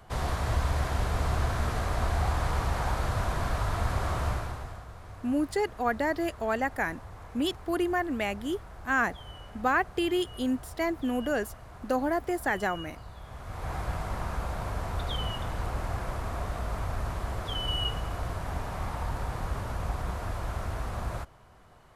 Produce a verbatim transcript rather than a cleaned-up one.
ᱢᱩᱪᱟᱹᱫ ᱚᱨᱰᱟᱨ ᱨᱮ ᱚᱞᱟᱠᱟᱱ ᱢᱤᱫ ᱯᱚᱨᱤᱢᱟᱱ ᱢᱮᱜᱤ ᱟᱨ ᱵᱟᱨ ᱴᱤᱲᱤᱡ ᱤᱱᱥᱴᱮᱱᱴ ᱱᱩᱰᱞᱮᱥ ᱫᱚᱲᱦᱟ ᱛᱮ ᱥᱟᱡᱟᱣ ᱢᱮ ᱾